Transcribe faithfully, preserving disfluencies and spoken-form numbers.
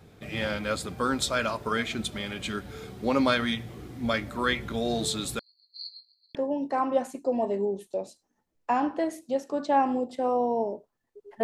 And as the Burnside Operations Manager, one of my, my great goals is that... Tuvo un cambio así como de gustos. Antes yo escuchaba mucho